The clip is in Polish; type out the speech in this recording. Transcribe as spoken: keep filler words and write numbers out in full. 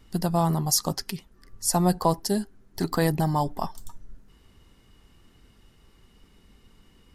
wydawała na maskotki. Same koty, tylko jedna małpa.